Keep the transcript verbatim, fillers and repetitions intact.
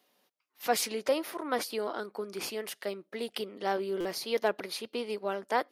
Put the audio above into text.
Facilitar informació en condicions que impliquin la violació del principi d'igualtat